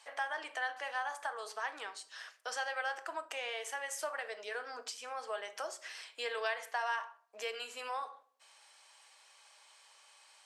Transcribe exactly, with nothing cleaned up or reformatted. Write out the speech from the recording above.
literal pegada hasta los baños. O sea, de verdad como que esa vez sobrevendieron muchísimos boletos y el lugar estaba llenísimo.